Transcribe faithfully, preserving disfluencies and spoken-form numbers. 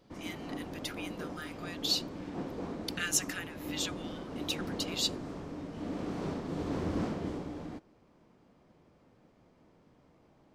in and between the language as a kind of visual interpretation.